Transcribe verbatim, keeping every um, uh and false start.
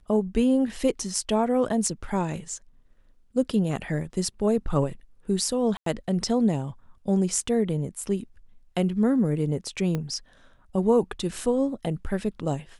oh, being fit to startle and surprise. Looking at her, this boy poet, whose soul had until now only stirred in its sleep and murmured in its dreams, awoke to full and perfect life.